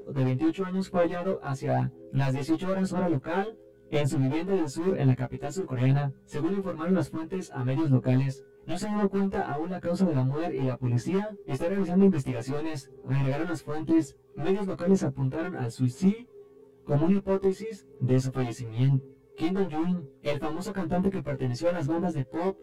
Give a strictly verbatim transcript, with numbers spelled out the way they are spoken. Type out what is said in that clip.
de veintiocho años fue hallado hacia las dieciocho horas hora local en su vivienda del sur en la capital surcoreana, según informaron las fuentes a medios locales. No se ha dado cuenta aún la causa de la muerte y la policía está realizando investigaciones, agregaron las fuentes. Medios locales apuntaron al suicidio como una hipótesis de su fallecimiento. Kim Do-yoon, el famoso cantante que perteneció a las bandas de pop